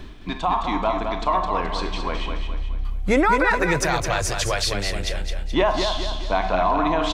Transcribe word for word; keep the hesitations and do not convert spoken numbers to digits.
To talk to you about the guitar player situation. You know about the guitar player situation, manager? Yes. In fact, I already have